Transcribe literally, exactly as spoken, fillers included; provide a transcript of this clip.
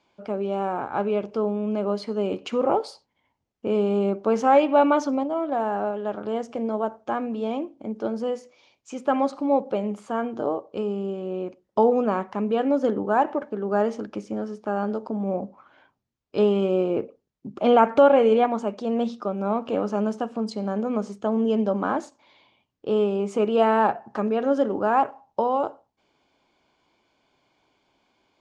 que había abierto un negocio de churros. Eh, pues ahí va más o menos, la la realidad es que no va tan bien. Entonces, sí estamos como pensando, eh, o una, cambiarnos de lugar, porque el lugar es el que sí nos está dando como, eh, en la torre, diríamos aquí en México, ¿no? Que, o sea, no está funcionando, nos está hundiendo más. Eh, sería cambiarnos de lugar o